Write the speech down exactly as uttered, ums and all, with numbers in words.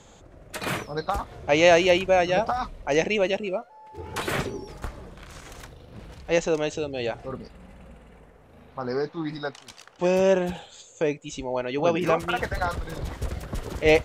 ¿Dónde está? Ahí, ahí, ahí, va allá. Allá arriba, allá arriba. Allá se durmió, ahí se durmió ya. Dormí. Vale, ve tú vigila tú. Perfectísimo. Bueno, yo voy a vigilar mi... Eh,